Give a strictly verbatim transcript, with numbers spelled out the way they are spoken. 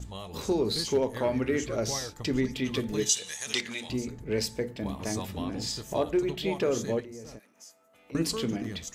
Hosts who accommodate us to be treated with dignity, respect and thankfulness? Or do we treat our body as an instrument